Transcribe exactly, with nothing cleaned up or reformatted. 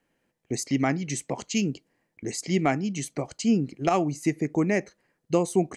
Le Slimani du Sporting, le Slimani du Sporting, là où il s'est fait connaître dans son club.